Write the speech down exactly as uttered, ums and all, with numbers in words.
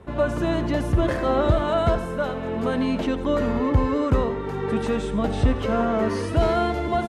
واسه جسم خستم، منی که غرور رو تو چشمات شکستم.